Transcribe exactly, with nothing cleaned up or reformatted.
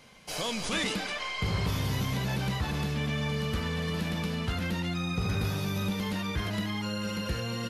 Complete!